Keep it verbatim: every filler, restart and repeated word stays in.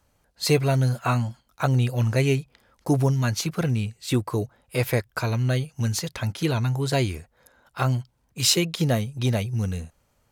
जेब्लानो आं आंनि अनगायै गुबुन मानसिफोरनि जिउखौ एफेक्ट खालामनाय मोनसे थांखि लानांगौ जायो, आं इसे गिनाय-गिनाय मोनो।